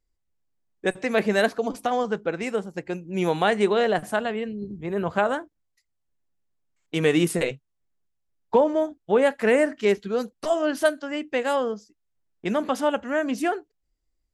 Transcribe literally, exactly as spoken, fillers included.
Ya te imaginarás cómo estábamos de perdidos hasta que mi mamá llegó de la sala bien, bien enojada y me dice, ¿cómo voy a creer que estuvieron todo el santo día ahí pegados y no han pasado la primera misión?